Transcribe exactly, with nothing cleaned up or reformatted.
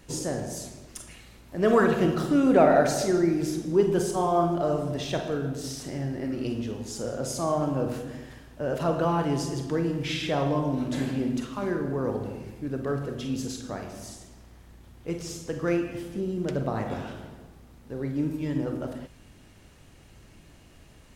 says. And then we're going to conclude our, our series with the song of the shepherds and, and the angels, a, a song of, of how God is, is bringing shalom to the entire world through the birth of Jesus Christ. It's the great theme of the Bible, the reunion of, of